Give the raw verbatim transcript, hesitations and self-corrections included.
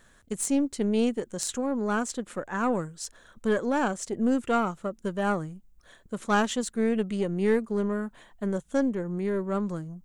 It seemed to me that the storm lasted for hours, but at last it moved off up the valley. The flashes grew to be a mere glimmer, and the thunder mere rumbling.